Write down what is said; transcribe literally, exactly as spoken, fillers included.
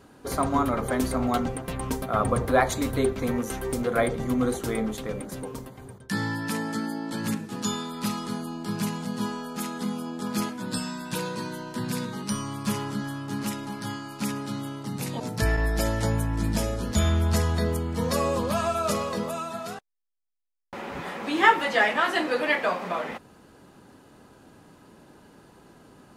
someone or offend someone, uh, but to actually take things in the right humorous way in which they are being spoken. We have vaginas and we're going to talk about it.